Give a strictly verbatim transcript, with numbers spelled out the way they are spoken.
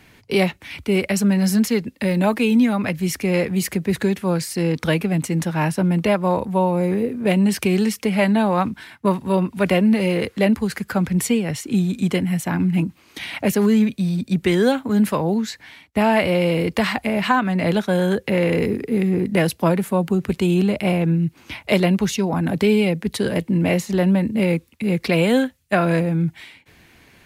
Ja, det, altså man er sådan set øh, nok enige om, at vi skal, vi skal beskytte vores øh, drikkevandsinteresser, men der, hvor, hvor øh, vandene skældes, det handler jo om, hvor, hvor, hvordan øh, landbrug skal kompenseres i, i den her sammenhæng. Altså ude i, i, i Beder, uden for Aarhus, der, øh, der øh, har man allerede øh, øh, lavet sprøjteforbud på dele af, af landbrugsjorden, og det øh, betød, at en masse landmænd øh, øh, klagede, og øh,